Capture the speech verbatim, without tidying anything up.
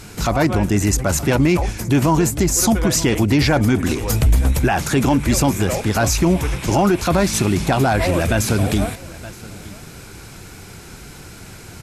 Travaillent dans des espaces fermés, devant rester sans poussière ou déjà meublés. La très grande puissance d'aspiration rend le travail sur les carrelages et la maçonnerie